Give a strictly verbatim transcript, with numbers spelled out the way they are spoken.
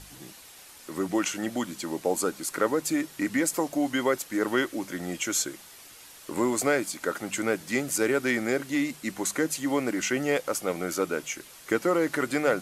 Вы больше не будете выползать из кровати и без толку убивать первые утренние часы. Вы узнаете, как начинать день с заряда энергии и пускать его на решение основной задачи, которая кардинально